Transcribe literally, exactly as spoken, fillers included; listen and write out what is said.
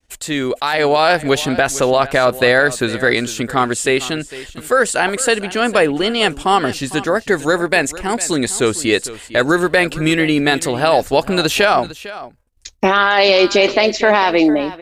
to Iowa. Wish him best of luck out there. So it was a very interesting conversation. But first, I'm excited to be joined by Lynn Ann Palmer. She's the director of Riverbend's Counseling Associates at Riverbend Community Mental Health. Welcome to the show. Hi, A J. Thanks for having me.